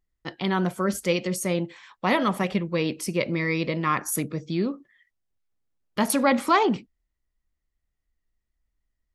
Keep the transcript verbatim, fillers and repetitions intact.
And on the first date, they're saying, well, I don't know if I could wait to get married and not sleep with you. That's a red flag.